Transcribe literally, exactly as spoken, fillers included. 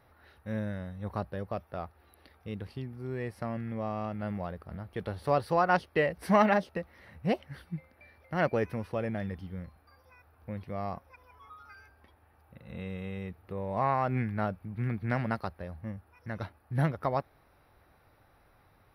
うん、よかったよかった。えっと、ひずえさんは何もあれかな。ちょっと座、座らして、座らして。えなんだこれいつも座れないんだ、自分。こんにちは。えーっと、あー、うん、な、なんもなかったよ。うん。なんか、なんか変わっ